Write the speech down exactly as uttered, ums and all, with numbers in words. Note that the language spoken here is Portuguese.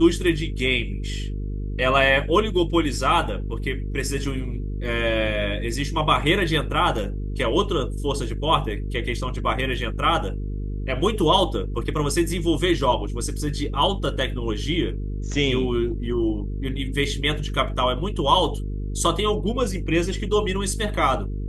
indústria de games ela é oligopolizada, porque precisa de um... É, existe uma barreira de entrada, que é outra força de Porter, que é a questão de barreira de entrada, é muito alta, porque para você desenvolver jogos, você precisa de alta tecnologia. Sim. E o, e, o, e o investimento de capital é muito alto. Só tem algumas empresas que dominam esse mercado.